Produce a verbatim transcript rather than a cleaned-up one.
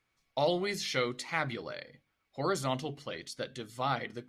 Always show tabulae, horizontal plates that divide the